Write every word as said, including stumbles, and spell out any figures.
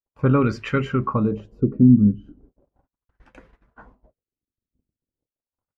Fellow des Churchill College zu Cambridge.